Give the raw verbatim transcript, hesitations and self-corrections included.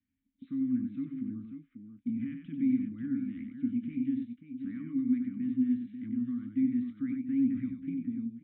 so on and so forth. You have to be aware of that, because you can't just say, I'm going to make a business and we're going to do this great thing to help people,